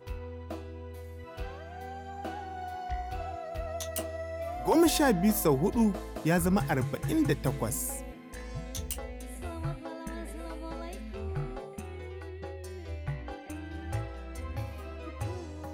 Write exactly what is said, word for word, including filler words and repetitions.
Goma sha biyu sau hudu ya zama arba'in da takwas.